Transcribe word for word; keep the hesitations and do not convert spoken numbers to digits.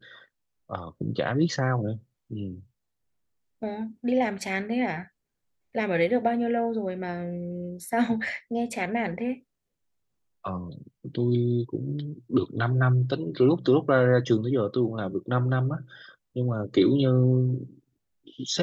Ờ, cũng chả biết sao nữa. Ừ. Ờ, đi làm chán thế à? Làm ở đấy được bao nhiêu lâu rồi mà sao nghe chán nản thế? Ờ, tôi cũng được 5 năm, tính từ lúc từ lúc ra, ra trường tới giờ tôi cũng làm được 5 năm á, nhưng mà kiểu như